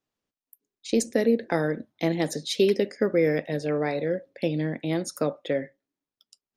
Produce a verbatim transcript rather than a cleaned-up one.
She studied art and has achieved a career as a writer, painter and sculptor.